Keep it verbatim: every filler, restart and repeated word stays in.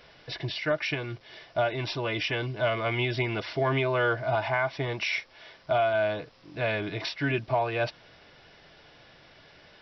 This construction uh, insulation, um, I'm using the Formular uh, half inch uh, uh, extruded polyester.